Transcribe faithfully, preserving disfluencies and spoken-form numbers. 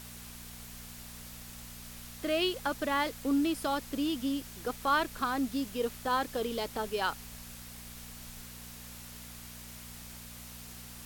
त्रेई अप्रैल उन्नी सौ त्रीह् गी गफ्फार खान गी गिरफ्तार करी लैता गेआ।